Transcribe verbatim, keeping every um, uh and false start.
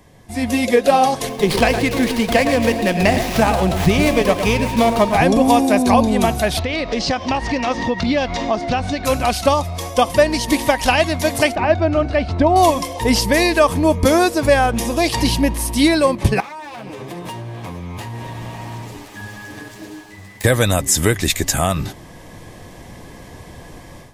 Sie wie gedacht. Ich schleich hier durch die Gänge mit nem Messer und säbe, doch jedes Mal kommt Einbruch raus, was kaum jemand versteht. Ich hab Masken ausprobiert, aus Plastik und aus Stoff, doch wenn ich mich verkleide, wird's recht albern und recht doof. Ich will doch nur böse werden, so richtig mit Stil und Plan. Kevin hat's wirklich getan.